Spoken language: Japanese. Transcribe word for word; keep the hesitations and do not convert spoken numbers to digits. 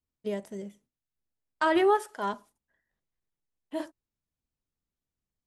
るやつです。あ、ありますか？ラ